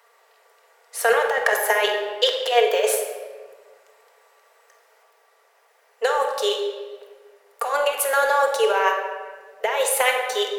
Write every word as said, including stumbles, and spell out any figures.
その高さい一件です。納期、今月の納期はだいさんき